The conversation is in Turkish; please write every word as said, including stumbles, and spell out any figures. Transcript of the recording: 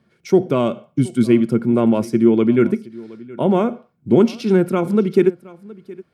çok daha üst düzey bir takımdan bahsediyor olabilirdik. Ama Doncic'in etrafında bir kere